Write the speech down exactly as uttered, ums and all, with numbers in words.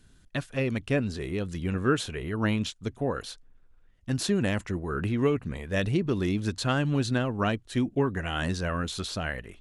F A Mackenzie of the university arranged the course, and soon afterward he wrote me that he believed the time was now ripe to organize our society.